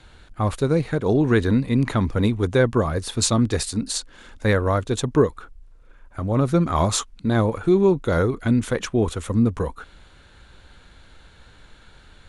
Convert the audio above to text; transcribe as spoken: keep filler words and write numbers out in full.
After they had all ridden in company with their brides for some distance, they arrived at a brook, and one of them asked, "Now who will go and fetch water from the brook?"